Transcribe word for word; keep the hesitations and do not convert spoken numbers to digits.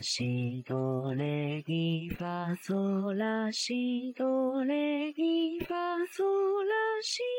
シドレギファソラシドレギファソラシ